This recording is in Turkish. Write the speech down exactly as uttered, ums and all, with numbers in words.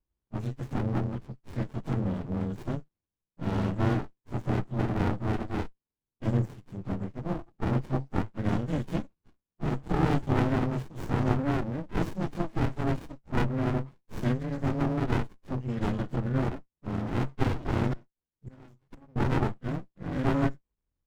müzik insanlarına çok şey katamıyor maalesef. Ee, ve tasarruflar yazıları benim fikrim tabii ki de bana çok farklı geldiği için tüm insanlarımız sınırlanıyor. Aslında çok arkadaşlık kurabiliyorum. Sevdiği zamanla da çok iyi ilerletebiliyorum.